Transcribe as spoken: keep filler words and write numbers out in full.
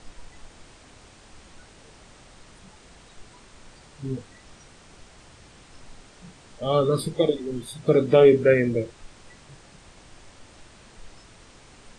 اه ده سكر، السكر الدايت باين ده.